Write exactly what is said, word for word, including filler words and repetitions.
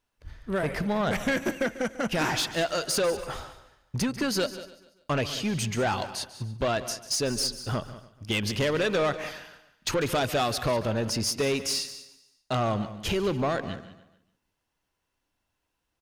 Right. Like, come on. Gosh. Uh, so Duke goes a, on a huge drought, but since huh, games at Cameron Indoor, twenty-five fouls called on N C State. Um, Caleb Martin